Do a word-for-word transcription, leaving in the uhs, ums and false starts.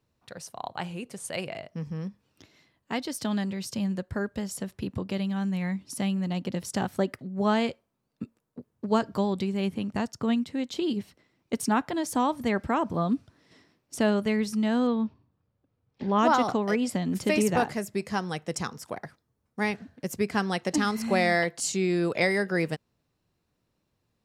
actor's fault. I hate to say it. Mm-hmm. I just don't understand the purpose of people getting on there saying the negative stuff. Like, what what goal do they think that's going to achieve? It's not going to solve their problem. So there's no logical well, reason to Facebook do that. Facebook has become like the town square, right? It's become like the town square to air your grievance.